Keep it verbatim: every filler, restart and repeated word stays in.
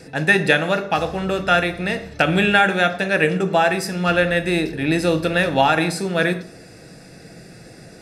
అంతే జనవరి పదకొండో తారీఖునే తమిళనాడు వ్యాప్తంగా రెండు భారీ సినిమాలు అనేది రిలీజ్ అవుతున్నాయి, వారీసు మరియు